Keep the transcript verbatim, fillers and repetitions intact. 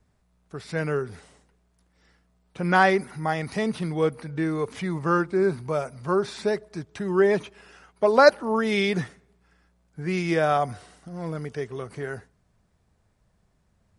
for sinners. Tonight, my intention was to do a few verses, but verse six is too rich. But let's read the, um, oh, let me take a look here.